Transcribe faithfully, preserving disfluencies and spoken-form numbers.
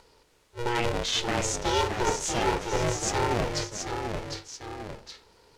Mein Schwester ist Zeit, Zeit, Zeit, Zeit.